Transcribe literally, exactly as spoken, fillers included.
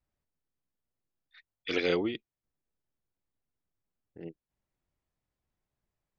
الغاوي. مم.